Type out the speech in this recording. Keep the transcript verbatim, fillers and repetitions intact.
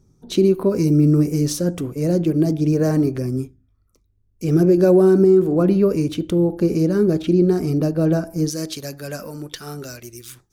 kiriko eminwe esatu era gyonna giriraaniganye. Emabega w'amenvu waliyo ekitooke era nga kirina endagala eza kiragala omutangaalirivu.